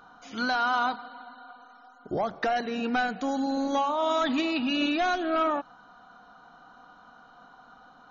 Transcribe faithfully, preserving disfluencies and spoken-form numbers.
وكلمة الله هي العليا